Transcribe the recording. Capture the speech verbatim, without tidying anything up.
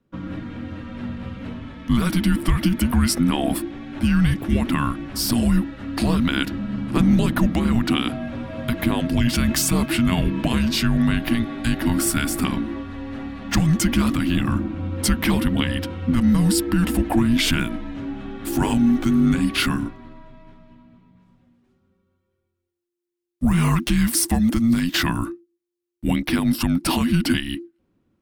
Latitude thirty degrees north, unique water, soil, climate, and microbiota accomplish an exceptional biomaking ecosystem. Join together here to cultivate the most beautiful creation from the nature. Rare gifts from the nature. One comes from Tahiti,